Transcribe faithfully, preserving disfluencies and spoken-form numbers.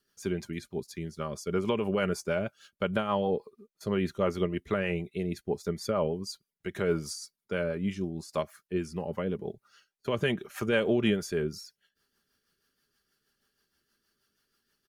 into esports teams now. So there's a lot of awareness there. But now some of these guys are going to be playing in esports themselves because their usual stuff is not available. So I think for their audiences,